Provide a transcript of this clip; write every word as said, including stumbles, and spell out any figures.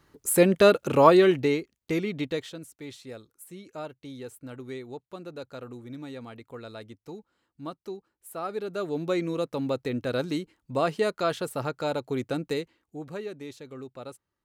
centre royal day ಟೆಲಿಡಿಟೆಕ್ಷನ್ spatial CR TS ನಡುವೆ ಒಪ್ಪಂದದ curd ವಿನಿಮಯ ಮಾಡಿಕೊಳ್ಳಲಾಗಿತ್ತು ಮತ್ತು ಸಾವಿರದ ಒಂಬೈನೂರ ತೊಂಬತ್ತೆಂಟರಲ್ಲಿ ಬಾಹ್ಯಾಕಾಶ ಸಹಕಾರ ಕುರಿತಂತೆ ಉಭಯ ದೇಶಗಳು ಪರಸ್ಪರ